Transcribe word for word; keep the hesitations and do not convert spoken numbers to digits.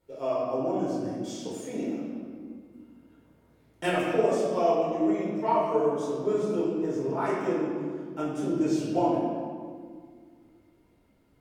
uh, a woman's name, Sophia. And of course, uh, when you read Proverbs, wisdom is likened unto this woman.